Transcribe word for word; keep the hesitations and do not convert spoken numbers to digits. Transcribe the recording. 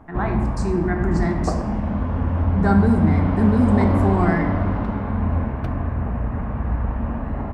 life to represent the movement, the movement for